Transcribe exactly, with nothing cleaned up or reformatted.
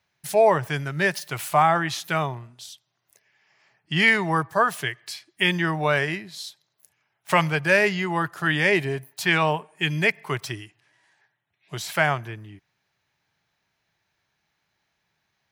forth in the midst of fiery stones. You were perfect in your ways from the day you were created till iniquity was found in you.